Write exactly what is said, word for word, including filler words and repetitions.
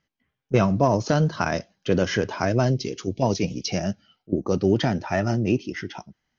两报三台指的是台湾解除报禁以前五个独占台湾媒体市场